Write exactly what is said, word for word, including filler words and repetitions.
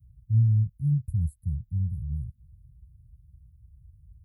you are interested in their will.